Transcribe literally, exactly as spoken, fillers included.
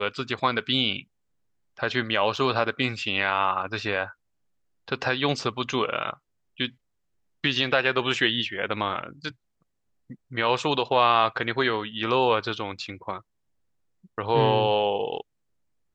和自己患的病，他去描述他的病情啊这些，他他用词不准，就毕竟大家都不是学医学的嘛，这描述的话肯定会有遗漏啊这种情况。然后